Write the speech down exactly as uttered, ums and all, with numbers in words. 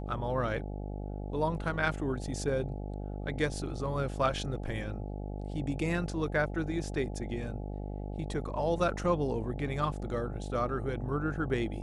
I'm all right. A long time afterwards he said, I guess it was only a flash in the pan. He began to look after the estates again. He took all that trouble over getting off the gardener's daughter who had murdered her baby.